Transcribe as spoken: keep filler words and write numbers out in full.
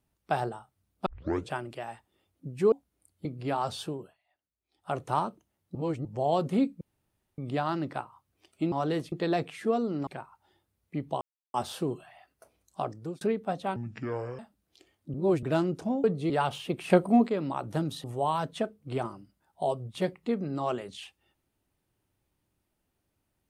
पहला पहचान क्या है? जो जिज्ञासु है, अर्थात वो बौद्धिक ज्ञान का, नॉलेज, इंटेलेक्चुअल का पिपासु है। और दूसरी पहचान क्या है? वो ग्रंथों या शिक्षकों के माध्यम से वाचक ज्ञान, ऑब्जेक्टिव नॉलेज